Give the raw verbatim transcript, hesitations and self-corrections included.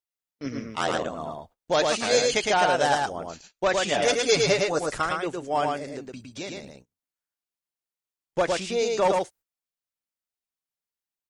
Mm-hmm. I don't know. But okay. she did kick out of that one. But she yeah. did get hit with kind of one in the beginning. But she did go